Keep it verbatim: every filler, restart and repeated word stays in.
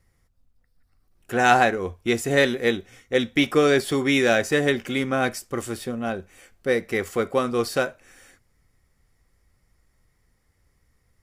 Claro, y ese es el, el, el pico de su vida, ese es el clímax profesional, pe- que fue cuando sa-